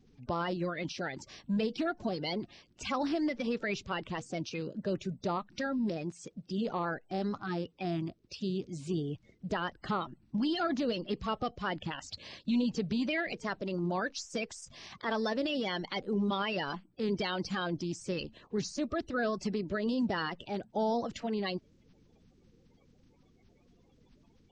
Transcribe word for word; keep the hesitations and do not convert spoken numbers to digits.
buy your insurance. Make your appointment. Tell him that the Hey Frase podcast sent you. Go to Doctor Mintz, D R M I N T Z dot com. We are doing a pop-up podcast. You need to be there. It's happening March sixth at eleven a.m. at Umaya in downtown D C. We're super thrilled to be bringing back and all of twenty nineteen